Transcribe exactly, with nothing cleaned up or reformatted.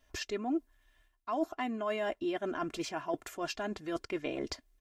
Abstimmung. Auch ein neuer ehrenamtlicher Hauptvorstand wird gewählt.